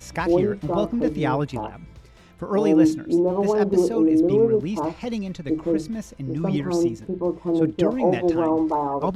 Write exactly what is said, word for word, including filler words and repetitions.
Scott here, and welcome to Theology Lab. For early listeners, this episode is being released heading into the Christmas and New Year season. So during that time, I'll